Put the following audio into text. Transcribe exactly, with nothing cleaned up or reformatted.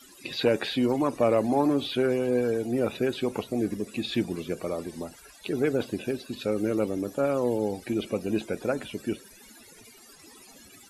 σε αξίωμα παρά μόνο σε μια θέση όπως ήταν η Δημοτική Σύμβουλος, για παράδειγμα. Και βέβαια στη θέση της ανέλαβε μετά ο κ. Παντελής Πετράκης, ο οποίος